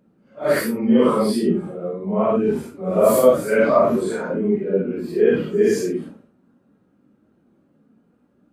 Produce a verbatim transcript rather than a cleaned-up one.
مئة وخمسين معدل نظافة سيتعرض السياح اليومي إلى الارتياج ليس